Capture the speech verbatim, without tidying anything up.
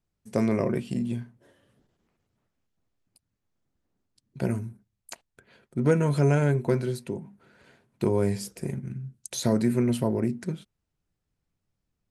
Estando la orejilla. Pero, pues bueno, ojalá encuentres tu, tu, este, tus audífonos favoritos.